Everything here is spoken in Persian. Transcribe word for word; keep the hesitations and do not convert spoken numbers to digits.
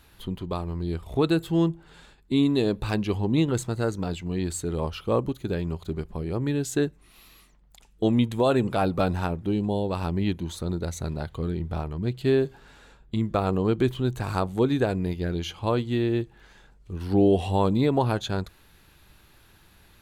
تون تو برنامه خودتون. این پنجاهمین قسمت از مجموعه سر آشکار بود که در این نقطه به پایان میرسه. امیدواریم قلباً هر دوی ما و همه دوستان دست اندرکار این برنامه که این برنامه بتونه تحولی در نگرش‌های روحانی ما هرچند